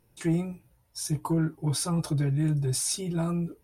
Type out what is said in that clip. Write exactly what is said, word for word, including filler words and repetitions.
Stream s'écoule au centre de l'île de Sealand